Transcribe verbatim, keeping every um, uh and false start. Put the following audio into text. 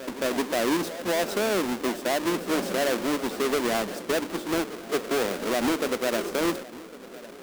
do país possa, quem sabe, influenciar alguns dos seus aliados. Espero que isso não ocorra. Eu lamento a declaração